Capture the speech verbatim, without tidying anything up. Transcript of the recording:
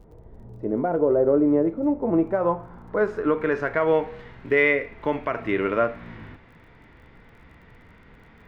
Sin embargo, la aerolínea dijo en un comunicado, pues lo que les acabo de compartir, ¿verdad?